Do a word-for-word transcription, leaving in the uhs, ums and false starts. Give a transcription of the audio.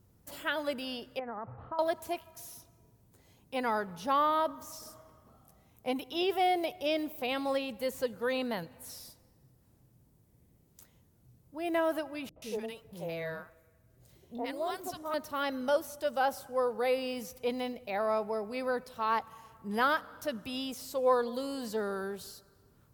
mentality in our politics, in our jobs, and even in family disagreements. We know that we shouldn't care. And once upon a time, most of us were raised in an era where we were taught not to be sore losers